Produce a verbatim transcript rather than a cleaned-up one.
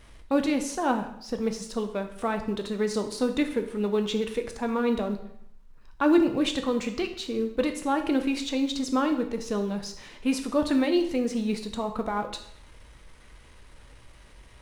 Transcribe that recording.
"Oh dear, sir," said Missus Tulliver, frightened at a result so different from the one she had fixed her mind on. "I wouldn't wish to contradict you, but it's like enough he's changed his mind with this illness. He's forgotten many things he used to talk about."